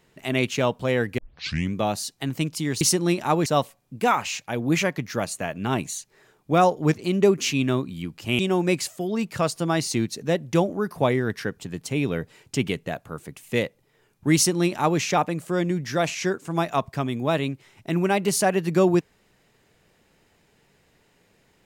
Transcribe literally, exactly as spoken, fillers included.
N H L player gets a dream bus and think to yourself, recently I was self, gosh, I wish I could dress that nice. Well, with Indochino, you can. Indochino makes fully customized suits that don't require a trip to the tailor to get that perfect fit. Recently, I was shopping for a new dress shirt for my upcoming wedding, and when I decided to go with